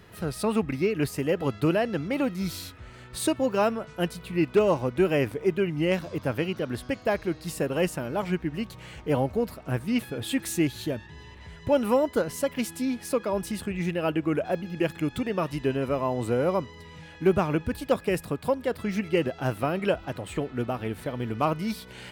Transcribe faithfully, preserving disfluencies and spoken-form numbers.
sans oublier le célèbre Dolan Melody. Ce programme, intitulé D'or, de rêve et de lumière, est un véritable spectacle qui s'adresse à un large public et rencontre un vif succès. Point de vente, Sacristie, cent quarante-six rue du Général de Gaulle à Billy-Berclos tous les mardis de neuf heures à onze heures. Le bar Le Petit Orchestre, trente-quatre rue Jules Guesde à Vingles. Attention, le bar est fermé le mardi.